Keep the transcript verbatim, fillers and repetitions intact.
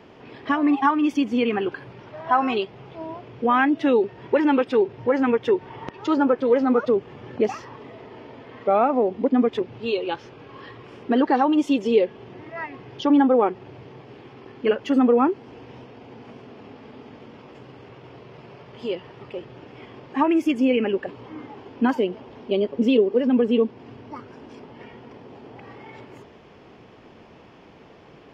How many how many seeds here, Yamaluk? How many? Two. One, two. What is number two? What is number two? Choose number two. What is number two? Yes. Bravo. Put number two here. Yes. Maluka, how many seeds here? One. Show me number one. Yalla, choose number one. Here. Okay. How many seeds here, Maluka? Nothing. Yani zero. What is number zero?